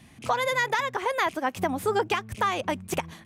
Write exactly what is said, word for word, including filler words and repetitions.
これでね誰か変なやつが来てもすぐ虐待あ違う